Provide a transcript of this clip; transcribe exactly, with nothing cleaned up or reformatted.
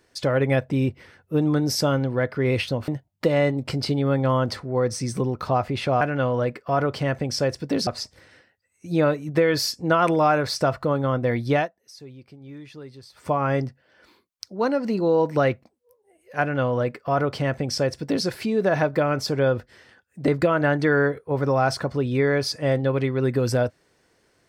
starting at the Unmunsan recreational, then continuing on towards these little coffee shops. I don't know, like auto camping sites, but there's, you know, there's not a lot of stuff going on there yet. So you can usually just find one of the old, like, I don't know, like auto camping sites, but there's a few that have gone sort of, they've gone under over the last couple of years and nobody really goes out.